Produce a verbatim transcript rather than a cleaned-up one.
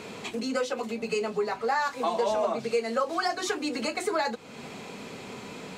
Hindi daw siya magbibigay ng bulaklak, hindi Oo. daw siya magbibigay ng lobo. Wala daw siyang bibigay kasi wala daw